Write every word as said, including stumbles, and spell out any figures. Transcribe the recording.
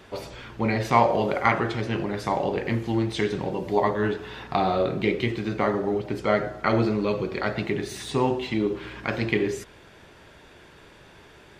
When I saw all the advertisement, when I saw all the influencers and all the bloggers uh, get gifted this bag or wear with this bag, I was in love with it. I think it is so cute. I think it is